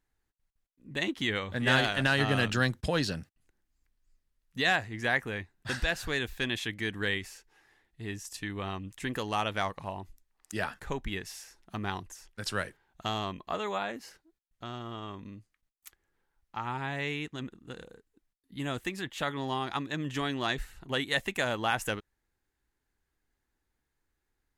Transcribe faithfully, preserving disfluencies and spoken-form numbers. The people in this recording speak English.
Thank you. And yeah, now, and now you're um, going to drink poison. Yeah, exactly. The best way to finish a good race is to um, drink a lot of alcohol. Yeah. Copious amounts. That's right. Um, otherwise, um, I, you know, things are chugging along. I'm, I'm enjoying life. Like, I think uh, last episode,